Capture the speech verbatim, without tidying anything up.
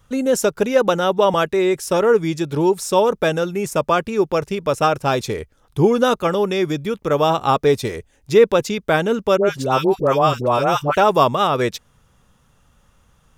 ને સક્રિય બનાવવા માટે એક સરળ વીજધ્રુવ સૌર પૅનલની સપાટી ઉપરથી પસાર થાય છે, ધૂળના કણોને વિદ્યુતપ્રવાહ આપે છે, જે પછી પૅનલ પર જ લાગુ પ્રવાહ દ્વારા હટાવવામાં આવે છે.